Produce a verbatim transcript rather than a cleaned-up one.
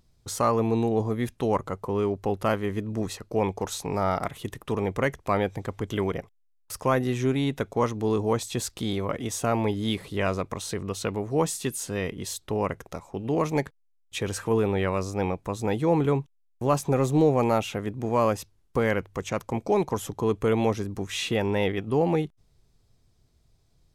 Писали минулого вівторка, коли у Полтаві відбувся конкурс на архітектурний проєкт пам'ятника Петлюрі. В складі журі також були гості з Києва, і саме їх я запросив до себе в гості. Це історик та художник. Через хвилину я вас з ними познайомлю. Власне, розмова наша відбувалась перед початком конкурсу, коли переможець був ще невідомий.